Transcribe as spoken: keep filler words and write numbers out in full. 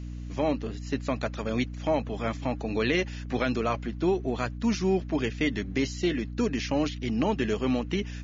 Vendre sept cent quatre-vingt-huit francs pour un franc congolais, pour un dollar plutôt, aura toujours pour effet de baisser le taux de change et non de le remonter